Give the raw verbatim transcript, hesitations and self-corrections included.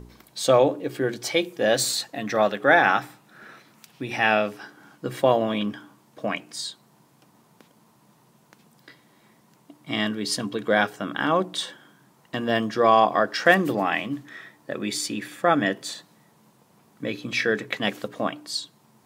So if we were to take this and draw the graph, we have the following points. And we simply graph them out and then draw our trend line that we see from it, making sure to connect the points.